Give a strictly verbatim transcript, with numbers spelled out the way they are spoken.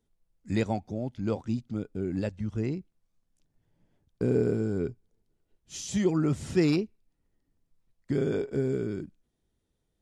les rencontres, leur rythme, euh, la durée, euh, sur le fait que euh,